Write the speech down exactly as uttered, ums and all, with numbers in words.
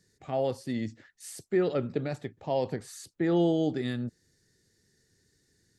policies spill of domestic politics spilled in